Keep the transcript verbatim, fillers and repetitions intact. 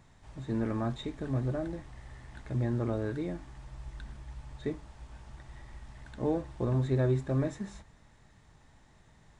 haciéndolo más chica, más grande, cambiándolo de día, ¿sí? O podemos ir a vista meses